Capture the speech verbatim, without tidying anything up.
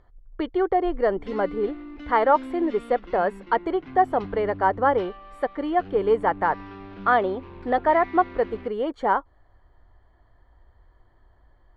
pituitary ग्रंथीमधील thyroxine receptors अतिरिक्त संप्रेरकाद्वारे सक्रिय केले जातात आणि नकारात्मक प्रतिक्रियेच्या